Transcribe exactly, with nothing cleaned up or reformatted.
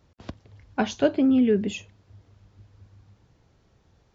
а что ты не любишь